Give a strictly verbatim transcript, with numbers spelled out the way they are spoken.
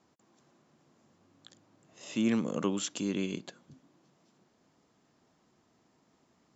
фильм русский рейд